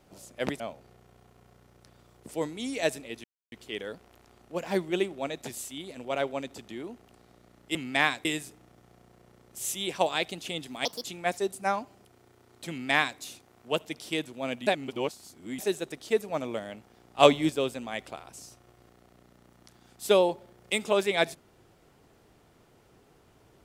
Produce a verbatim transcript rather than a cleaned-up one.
everything. No. For me as an educator, what I really wanted to see and what I wanted to do in math is see how I can change my teaching methods now to match what the kids want to do. Methods that the kids want to learn, I'll use those in my class. So in closing, I just